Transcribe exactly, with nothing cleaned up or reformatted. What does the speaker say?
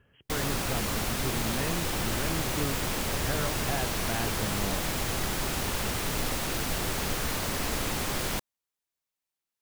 spring and summer, including men's and women's boots, apparel, hats, bags, and more.